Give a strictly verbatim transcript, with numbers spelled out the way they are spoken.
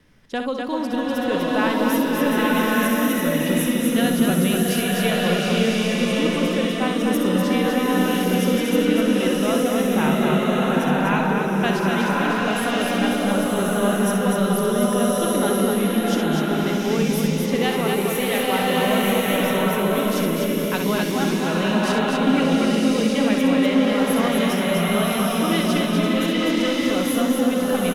De acordo com os grupos prioritários, os elementos relevantes, relativamente, geologia, os grupos prioritários respondiam e pessoas que receberam a primeira dose aumentava. O resultado, praticamente a população vacinada com as duas doses com a dose única no final de dois mil e vinte e um. Depois, chegaram a terceira e a quarta dose em dois mil e vinte e um. Agora, com a equivalente, e reunindo tecnologia mais moderna em relação às ações, o objetivo de você proteger a população com medicamentos.